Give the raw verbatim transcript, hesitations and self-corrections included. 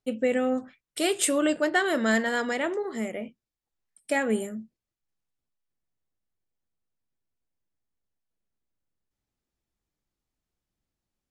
Y pero qué chulo. Y cuéntame más, nada más eran mujeres que habían.